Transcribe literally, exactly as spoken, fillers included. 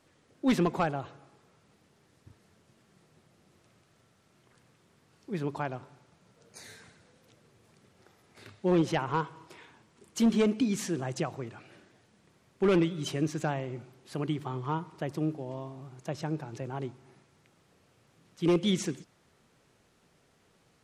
为什么快乐？为什么快乐？我问一下哈，今天第一次来教会的，不论你以前是在什么地方哈，在中国、在香港、在哪里，今天第一次